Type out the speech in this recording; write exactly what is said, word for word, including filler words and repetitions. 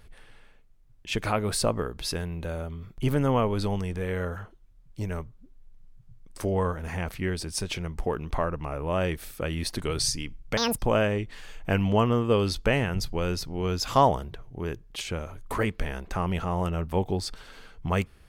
Chicago suburbs. And um, even though I was only there, you know, four and a half years, it's such an important part of my life. I used to go see bands play, and one of those bands was was Holland, which uh, great band. Tommy Holland on vocals, Mike